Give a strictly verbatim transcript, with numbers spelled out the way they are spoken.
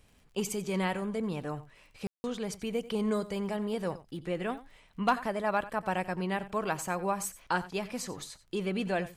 y se llenaron de miedo. Jesús les pide que no tengan miedo y Pedro baja de la barca para caminar por las aguas hacia Jesús. Y debido al